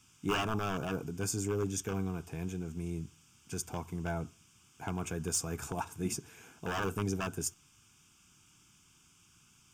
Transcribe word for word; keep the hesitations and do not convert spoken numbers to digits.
Yeah, I don't know. I, this is really just going on a tangent of me just talking about how much I dislike a lot of these, a lot of the things about this